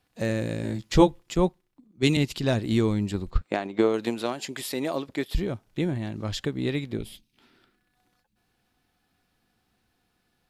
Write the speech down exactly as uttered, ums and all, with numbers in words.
Eee, çok çok beni etkiler iyi oyunculuk. Yani gördüğüm zaman çünkü seni alıp götürüyor, değil mi? Yani başka bir yere gidiyorsun.